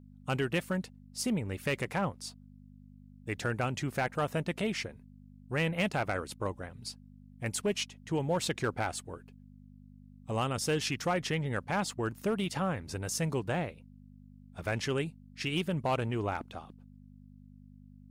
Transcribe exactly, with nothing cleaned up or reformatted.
under different, seemingly fake accounts. They turned on two-factor authentication, ran antivirus programs, and switched to a more secure password. Alana says she tried changing her password thirty times in a single day. Eventually, she even bought a new laptop.